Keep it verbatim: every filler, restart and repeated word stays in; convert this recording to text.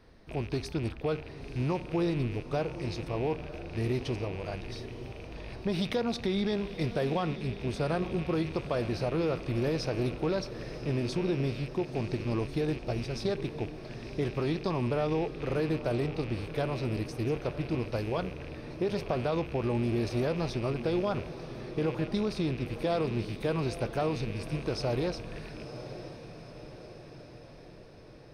contexto en el cual no pueden invocar en su favor derechos laborales. Mexicanos que viven en Taiwán impulsarán un proyecto para el desarrollo de actividades agrícolas en el sur de México con tecnología del país asiático. El proyecto, nombrado Red de Talentos Mexicanos en el Exterior Capítulo Taiwán, es respaldado por la Universidad Nacional de Taiwán. El objetivo es identificar a los mexicanos destacados en distintas áreas